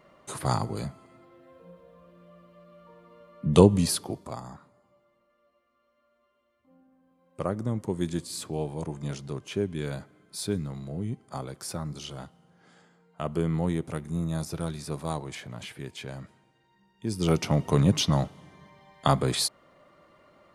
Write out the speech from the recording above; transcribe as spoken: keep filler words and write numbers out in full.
chwały. Do biskupa. Pragnę powiedzieć słowo również do Ciebie, synu mój, Aleksandrze, aby moje pragnienia zrealizowały się na świecie. Jest rzeczą konieczną, abyś